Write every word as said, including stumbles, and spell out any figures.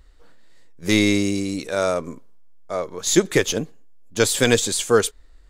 The um, uh, Soup Kitchen just finished its first